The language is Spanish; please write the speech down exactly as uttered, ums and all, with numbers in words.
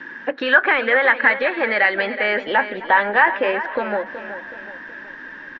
Aquí lo que venden en la calle generalmente es la fritanga, que es como